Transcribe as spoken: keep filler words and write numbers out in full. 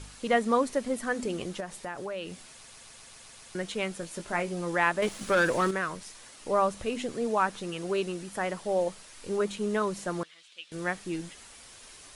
He does most of his hunting in just that way. On the chance of surprising a rabbit, bird, or mouse, or else patiently watching and waiting beside a hole in which he knows someone has taken refuge.